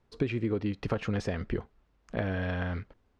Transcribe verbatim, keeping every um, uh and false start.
specifico ti, ti faccio un esempio. Eh,